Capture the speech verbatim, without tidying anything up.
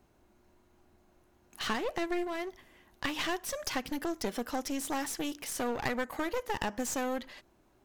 Hi everyone! I had some technical difficulties last week, so I recorded the episode